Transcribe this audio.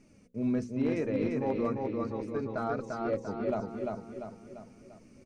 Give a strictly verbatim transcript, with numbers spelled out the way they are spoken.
un mestiere e un modo anche di sostentarsi, ecco, là, là, là, là.